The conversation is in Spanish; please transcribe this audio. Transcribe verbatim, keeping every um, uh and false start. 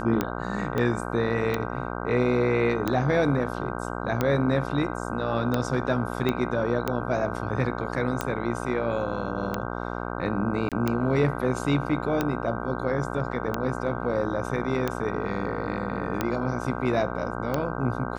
Sí. Este, eh, las veo en Netflix. Las veo en Netflix. No, no soy tan friki todavía como para poder coger un servicio eh, ni, ni muy específico, ni tampoco estos que te muestran pues las series, eh, digamos así, piratas, ¿no?